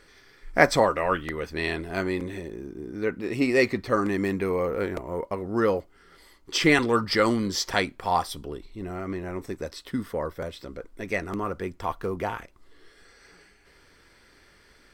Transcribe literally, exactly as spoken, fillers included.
That's hard to argue with, man. I mean, he they could turn him into a you know a, a real Chandler Jones type, possibly. You know, I mean, I don't think that's too far-fetched. But again, I'm not a big Taco guy.